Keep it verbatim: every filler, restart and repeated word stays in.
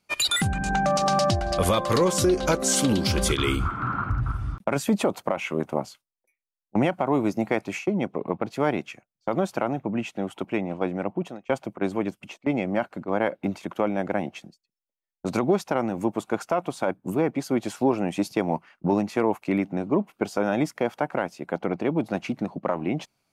Вопросы от слушателей. Рассветет, спрашивает вас. У меня порой возникает ощущение противоречия. С одной стороны, публичные выступления Владимира Путина часто производят впечатление, мягко говоря, интеллектуальной ограниченности. С другой стороны, в выпусках «Статуса» вы описываете сложную систему балансировки элитных групп в персоналистской автократии, которая требует значительных управленческих